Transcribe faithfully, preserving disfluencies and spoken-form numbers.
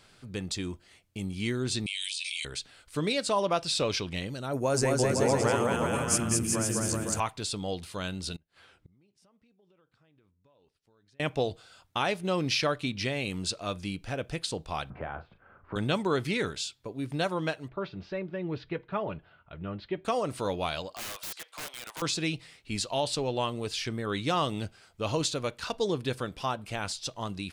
I've been to in years and years and years. For me, it's all about the social game, and I was, was able to go around, around, around some new friends, friends, friends, talk to some old friends, and meet some people that are kind of both. For example, I've known Sharky James of the Petapixel podcast for a number of years, but we've never met in person. Same thing with Skip Cohen. I've known Skip Cohen for a while of Skip Cohen University. He's also, along with Shamira Young, the host of a couple of different podcasts on the